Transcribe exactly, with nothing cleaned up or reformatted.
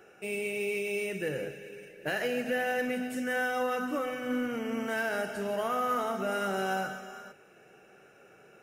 أَإِذَا مِتْنَا وَكُنَّا تُرَابًا